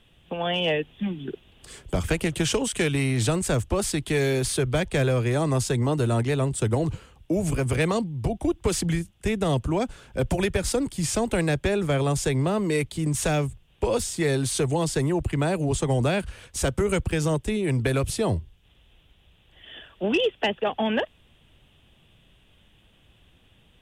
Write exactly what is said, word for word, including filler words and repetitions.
soins euh, du milieu. Parfait. Quelque chose que les gens ne savent pas, c'est que ce baccalauréat en enseignement de l'anglais langue seconde ouvre vraiment beaucoup de possibilités d'emploi euh, pour les personnes qui sentent un appel vers l'enseignement, mais qui ne savent pas si elles se voient enseigner au primaire ou au secondaire. Ça peut représenter une belle option. Oui, c'est parce qu'on a